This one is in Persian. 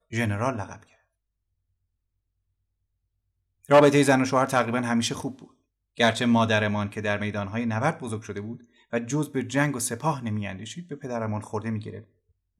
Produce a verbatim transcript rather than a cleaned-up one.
ژنرال لقب کرد. رابطه زن و شوهر تقریبا همیشه خوب بود. گرچه مادرمان که در میدانهای نبرد بزرگ شده بود و جز به جنگ و سپاه نمی‌اندیشید به پدرمان خورده می‌گرفت